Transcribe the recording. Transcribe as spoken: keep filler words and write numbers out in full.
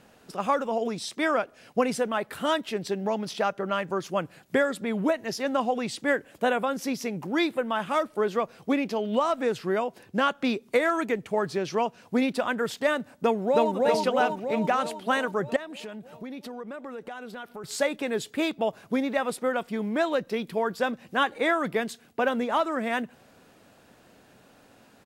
The heart of the Holy Spirit when he said, my conscience in Romans chapter nine verse one bears me witness in the Holy Spirit that I have unceasing grief in my heart for Israel. We need to love Israel, not be arrogant towards Israel. We need to understand the role, the role that they still role, have role, in God's role, plan role, of redemption. We need to remember that God has not forsaken his people. We need to have a spirit of humility towards them, not arrogance. But on the other hand,